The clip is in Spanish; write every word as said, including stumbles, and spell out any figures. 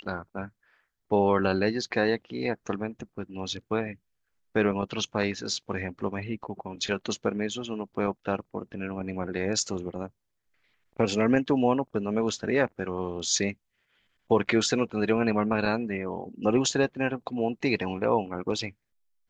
la verdad. Por las leyes que hay aquí actualmente, pues no se puede, pero en otros países, por ejemplo México, con ciertos permisos uno puede optar por tener un animal de estos, ¿verdad? Personalmente un mono, pues no me gustaría, pero sí. ¿Por qué usted no tendría un animal más grande o no le gustaría tener como un tigre, un león, algo así?